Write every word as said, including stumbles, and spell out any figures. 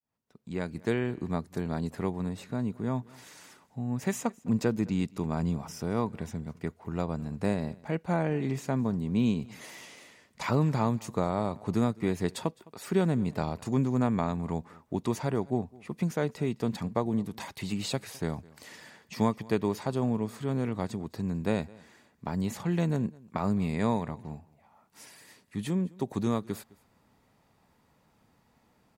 이야기들, 음악들 많이 들어보는 시간이고요. 어, 새싹 문자들이 또 많이 왔어요. 그래서 몇 개 골라봤는데 팔팔일삼 번님이 다음 다음 주가 고등학교에서의 첫 수련회입니다. 두근두근한 마음으로 옷도 사려고 쇼핑 사이트에 있던 장바구니도 다 뒤지기 시작했어요. 중학교 때도 사정으로 수련회를 가지 못했는데 많이 설레는 마음이에요. 라고. 요즘 또 고등학교 수...